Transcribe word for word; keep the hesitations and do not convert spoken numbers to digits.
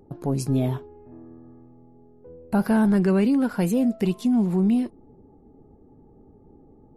поздняя». Пока она говорила, хозяин прикинул в уме,